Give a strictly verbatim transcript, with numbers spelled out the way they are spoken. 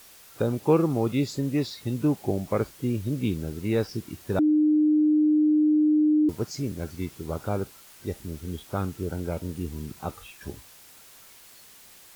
تٔمۍ کوٚر مودی سٕنٛدِس ہندو قوم پرستی ہندی نظریہَس سۭتۍ اختلاف وسیع نظریہٕچ وکالت یَتھ منٛز ہندوستان چہِ رنگا رنگی ہُنٛد عکس چھُ۔